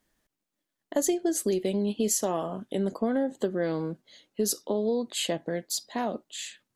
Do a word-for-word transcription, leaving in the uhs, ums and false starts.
As he was leaving, he saw, in the corner of the room, his old shepherd's pouch.